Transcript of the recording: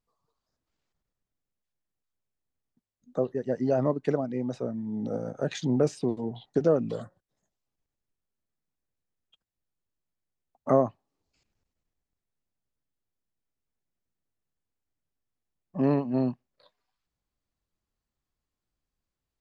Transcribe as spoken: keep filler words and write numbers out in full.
طب ي- يعني هو بيتكلم عن ايه مثلا؟ آه، اكشن بس وكده ولا؟ اه. امم